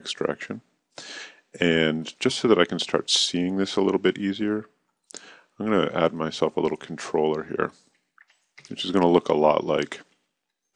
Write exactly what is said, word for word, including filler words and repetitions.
extraction. And just so that I can start seeing this a little bit easier, I'm going to add myself a little controller here, which is going to look a lot like